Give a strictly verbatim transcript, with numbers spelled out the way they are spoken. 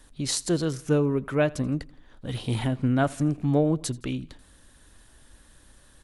He stood as though regretting that he had nothing more to beat.